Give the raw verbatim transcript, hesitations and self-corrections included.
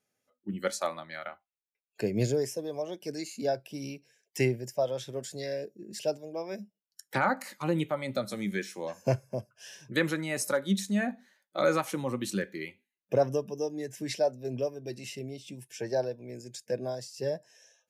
uniwersalna miara. Okej, okay, mierzyłeś sobie może kiedyś, jaki ty wytwarzasz rocznie ślad węglowy? Tak, ale nie pamiętam, co mi wyszło. Wiem, że nie jest tragicznie, ale zawsze może być lepiej. Prawdopodobnie twój ślad węglowy będzie się mieścił w przedziale pomiędzy czternaście